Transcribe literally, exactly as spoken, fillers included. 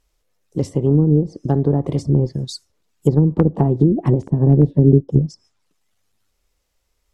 Les cerimònies van durar tres mesos i es van portar allí a les sagrades relíquies.